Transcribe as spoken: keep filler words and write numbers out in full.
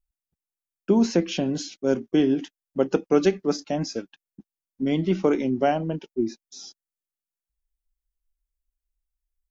Two sections were built but the project was cancelled, mainly for environmental reasons.